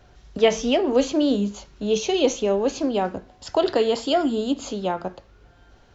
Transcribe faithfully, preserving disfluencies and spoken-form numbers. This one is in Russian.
Я съел восемь яиц, еще я съел восемь ягод. Сколько я съел яиц и ягод?